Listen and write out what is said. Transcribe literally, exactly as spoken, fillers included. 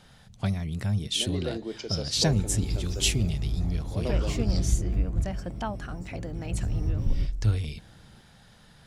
黄雅云刚刚也说了，呃，上一次也就去年的音乐会，对，去年十月我在和道堂开的那一场音乐会，对。